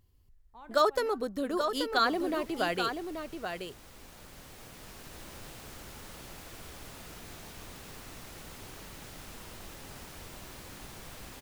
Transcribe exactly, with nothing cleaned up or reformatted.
గౌతమ బుద్ధుడు ఈ కాలమునాటి వాడే.